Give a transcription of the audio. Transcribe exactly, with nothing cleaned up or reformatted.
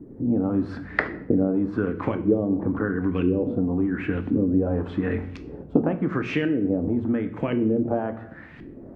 You know, he's, you know, he's uh, quite young compared to everybody else in the leadership of the I F C A. So thank you for sharing him. He's made quite an impact.